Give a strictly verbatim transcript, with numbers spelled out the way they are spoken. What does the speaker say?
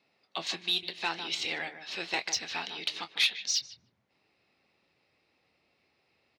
of the mean value theorem for vector-valued functions.